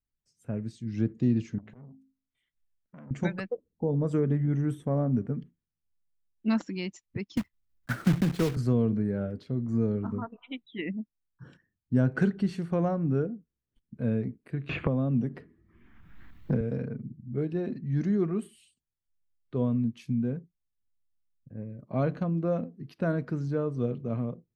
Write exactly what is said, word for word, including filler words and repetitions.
Servis ücretliydi çünkü. Çok Evet. kalabalık olmaz öyle yürürüz falan dedim. Nasıl geçti peki? Çok zordu ya, çok zordu. Aha, niye ki? Ya kırk kişi falandı. Ee, kırk kişi falandık. Ee, böyle yürüyoruz doğanın içinde. Ee, arkamda iki tane kızcağız var. Daha